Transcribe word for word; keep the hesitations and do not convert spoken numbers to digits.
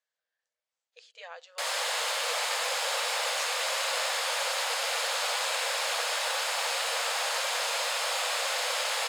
ihtiyacı var.